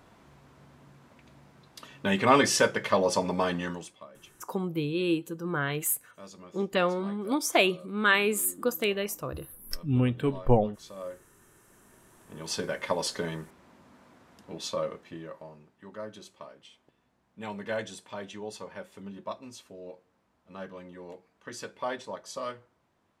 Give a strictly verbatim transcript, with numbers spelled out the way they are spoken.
Now you can only set the colors on the main numerals page. Esconder e tudo mais. Então, não sei, mas gostei da história. Muito bom. And you'll see that color scheme also appear on your gauges page. Now on the gauges page you also have familiar buttons for enabling your preset page like so.